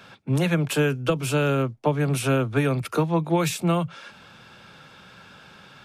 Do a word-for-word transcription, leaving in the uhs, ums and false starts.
nie wiem, czy dobrze powiem, że wyjątkowo głośno.